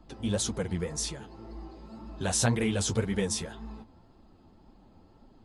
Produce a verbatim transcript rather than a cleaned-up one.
y la supervivencia. La sangre y la supervivencia.